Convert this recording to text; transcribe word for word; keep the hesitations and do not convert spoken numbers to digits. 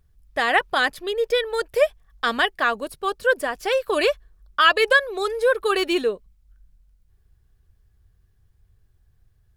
তারা পাঁচ মিনিটের মধ্যে আমার কাগজপত্র যাচাই করে আবেদন মঞ্জুর করে দিল!